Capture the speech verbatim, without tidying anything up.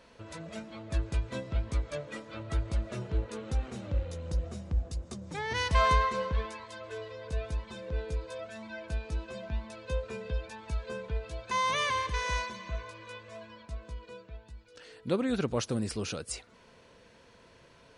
Dobro jutro, poštovani slušalci.